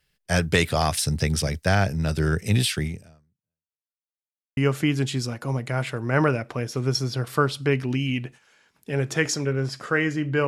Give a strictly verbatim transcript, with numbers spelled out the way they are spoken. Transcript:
at bake-offs and things like that and other industry. Video feeds, and she's like, oh my gosh, I remember that place. So this is her first big lead, and it takes them to this crazy build.